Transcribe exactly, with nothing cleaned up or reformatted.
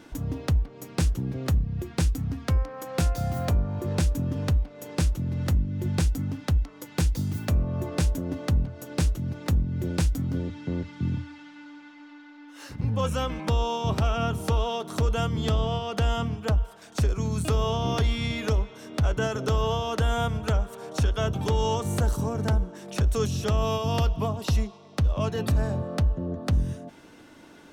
بازم با حرفات خودم یادم رفت، چه روزایی رو هدر دادم رفت. چقدر غصه خوردم که تو شاد باشی، یادته